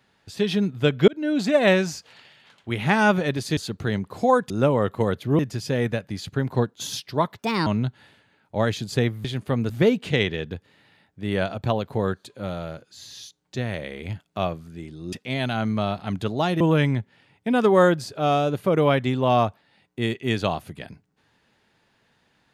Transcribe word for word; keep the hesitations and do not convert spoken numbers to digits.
decision. The good news is we have a decision. Supreme Court, lower courts ruled to say that the Supreme Court struck down, or I should say, vision from the vacated the uh, appellate court uh, stay of the. And I'm uh, I'm delighted. Ruling. In other words, uh, the photo I D law is, is off again.